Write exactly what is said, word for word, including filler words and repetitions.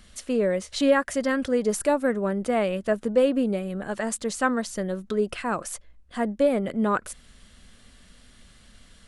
fears, she accidentally discovered one day that the baby name of Esther Summerson of Bleak House had been not